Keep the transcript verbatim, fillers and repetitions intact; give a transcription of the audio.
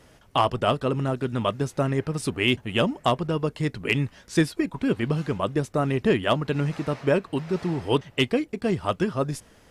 ආපදා කළමනාකරන මධ්‍යස්ථානයේ පැවසුවේ යම් ආපදාවක් හේතුවෙන් සිසුවෙකුට විභාග මධ්‍යස්ථානයට යාමට නොහැකි තත්ත්වයක් උද්ගත වූ හොත් එකයි එකයි හත හදිසි